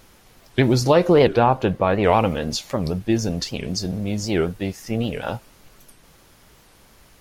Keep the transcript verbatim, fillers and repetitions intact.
It was likely adopted by the Ottomans from the Byzantines in Mysia of Bithynia.